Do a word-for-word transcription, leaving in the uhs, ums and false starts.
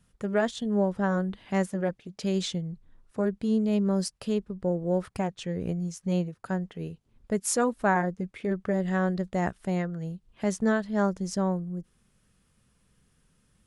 The Russian wolfhound has a reputation for being a most capable wolf catcher in his native country, but so far the purebred hound of that family has not held his own with